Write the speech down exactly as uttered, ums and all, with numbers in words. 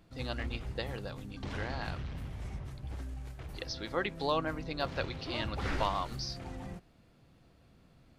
Thing underneath there that we need to grab. Yes, we've already blown everything up that we can with the bombs.